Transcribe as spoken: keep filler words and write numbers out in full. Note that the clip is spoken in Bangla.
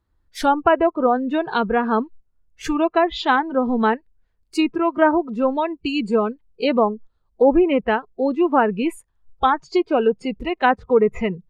সম্পাদক রঞ্জন আব্রাহাম, সুরকার শান রহমান, চিত্রগ্রাহক জোমন টি জন এবং অভিনেতা অজু ভার্গিস পাঁচটি চলচ্চিত্রে কাজ করেছেন।